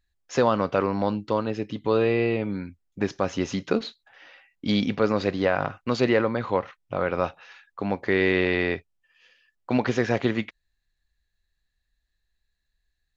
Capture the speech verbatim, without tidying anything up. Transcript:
se va a notar un montón ese tipo de, mm, de espaciecitos y, y pues no sería, no sería lo mejor, la verdad. Como que, como que se sacrifica